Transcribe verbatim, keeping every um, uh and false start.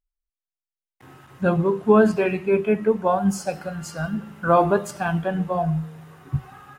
The book was dedicated to Baum's second son, Robert Stanton Baum.